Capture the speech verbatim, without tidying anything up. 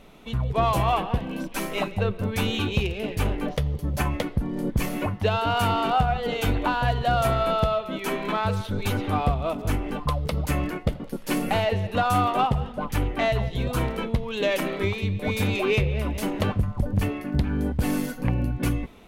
Voice in the breeze, darling, I love you, my sweetheart. As long as you let me be.